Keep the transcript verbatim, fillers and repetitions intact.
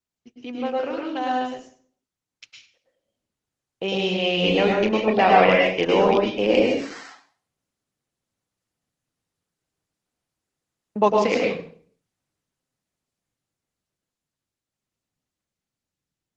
Últimas rondas. Eh, la última palabra que doy es boxeo.